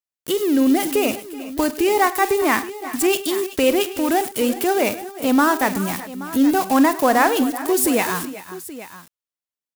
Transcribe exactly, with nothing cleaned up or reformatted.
ᱤᱧ ᱱᱩᱱᱟᱹᱜ ᱜᱮ ᱯᱟᱹᱛᱭᱟᱹᱣ ᱨᱟᱠᱟᱫᱤᱧᱟ ᱡᱮ ᱤᱧ ᱯᱮᱨᱮᱡ ᱯᱩᱨᱟᱹᱱ ᱟᱹᱭᱠᱟᱹᱣᱮ ᱮᱢᱟ ᱟᱠᱟᱫᱤᱧᱟ। ᱤᱧ ᱫᱚ ᱚᱱᱟ ᱠᱚᱨᱟᱣᱤᱧ ᱠᱩᱥᱤᱭᱟᱜᱼᱟ।